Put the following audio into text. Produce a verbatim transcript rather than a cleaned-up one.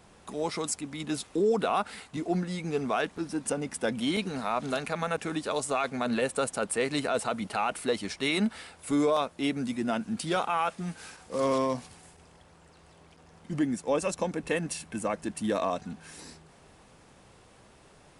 Großschutzgebietes oder die umliegenden Waldbesitzer nichts dagegen haben, dann kann man natürlich auch sagen, man lässt das tatsächlich als Habitatfläche stehen für eben die genannten Tierarten. Äh, übrigens äußerst kompetent besagte Tierarten.